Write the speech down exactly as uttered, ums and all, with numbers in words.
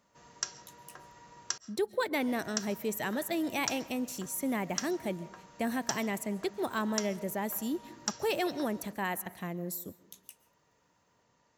Duk waɗannan an haife su a matsayin 'ya'yan 'yanci, suna da hankali, don haka ana son duk mu'amalar da za su yi akwai 'yan uwantaka a tsakaninsu.